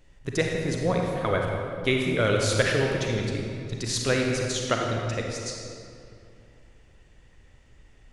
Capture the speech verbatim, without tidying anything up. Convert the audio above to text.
The death of his wife, however, gave the Earl a special opportunity to display his extravagant tastes.